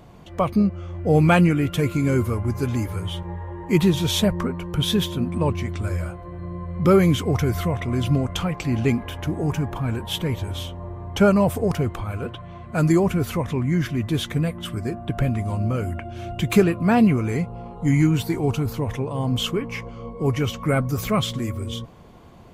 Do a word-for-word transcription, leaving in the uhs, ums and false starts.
button or manually taking over with the levers. It is a separate, persistent logic layer. Boeing's autothrottle is more tightly linked to autopilot status. Turn off autopilot, and the autothrottle usually disconnects with it depending on mode. To kill it manually, you use the autothrottle arm switch or just grab the thrust levers.